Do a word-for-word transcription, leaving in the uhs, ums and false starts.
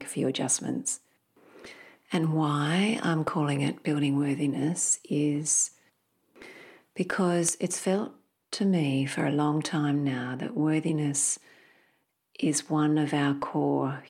a few adjustments. And why I'm calling it building worthiness is because it's felt to me for a long time now that worthiness is one of our core